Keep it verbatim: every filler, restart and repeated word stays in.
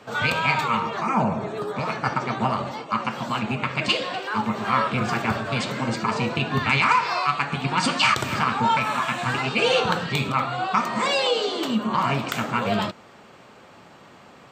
Oh, tataknya bola akan kembali bintang kecil. Namun terakhir saja Bugis komunikasi tipu daya akan tinggi masuknya. Satu tembakan kali ini menjilat. Hai, baik sekali.